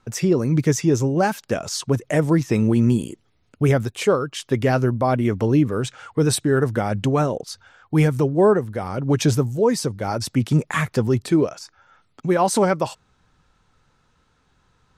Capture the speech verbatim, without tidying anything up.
It's healing because he has left us with everything we need. We have the church, the gathered body of believers, where the Spirit of God dwells. We have the Word of God, which is the voice of God speaking actively to us. We also have the